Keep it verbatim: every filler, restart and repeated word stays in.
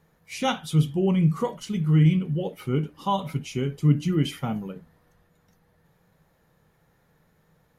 Shapps was born in Croxley Green, Watford, Hertfordshire to a Jewish family.